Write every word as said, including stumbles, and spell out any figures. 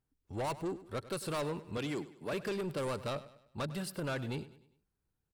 వాపు, రక్తస్రావం మరియు వైకల్యం తర్వాత మధ్యస్థ నాడిని